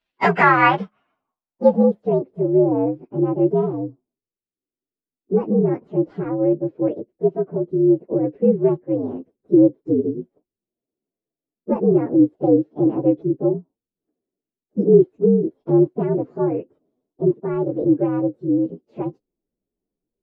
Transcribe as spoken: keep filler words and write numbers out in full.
Oh God, give me strength to live another day. Let me not turn coward before its difficulties or prove recreant to its duties. Let me not lose faith in other people. Keep me sweet and sound of heart in spite of ingratitude, treachery,